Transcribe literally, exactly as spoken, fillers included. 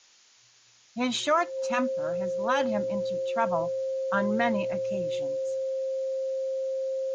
His short temper has led him into trouble on many occasions.